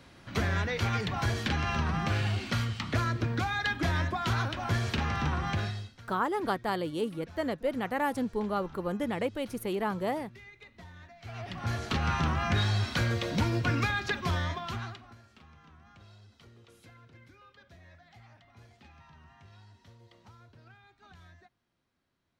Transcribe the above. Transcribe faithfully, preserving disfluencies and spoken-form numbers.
Granny, காலங்காத்தாலேயே எத்தனை பேர் நடராஜன் பூங்காவுக்கு வந்து நடைபயிற்சி செய்யறாங்க.